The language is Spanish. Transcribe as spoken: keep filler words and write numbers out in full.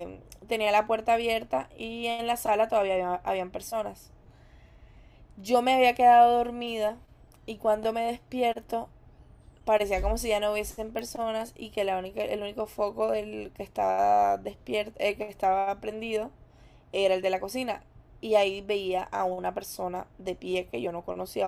tenía la puerta abierta y en la sala todavía había, habían personas. Yo me había quedado dormida y cuando me despierto parecía como si ya no hubiesen personas y que la única, el único foco del que estaba despierto, eh, que estaba prendido era el de la cocina. Y ahí veía a una persona de pie que yo no conocía,